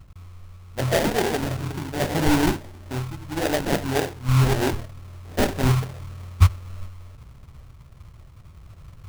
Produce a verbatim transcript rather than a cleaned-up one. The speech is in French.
La parole est à Monsieur Sylvain Renoyer, pour soutenir l'amendement numéro cinquante.